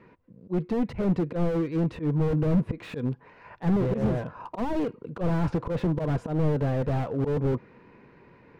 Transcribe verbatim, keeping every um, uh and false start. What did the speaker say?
we do tend to go into more non-fiction. And yeah. this is, I got asked a question by my son the other day about World War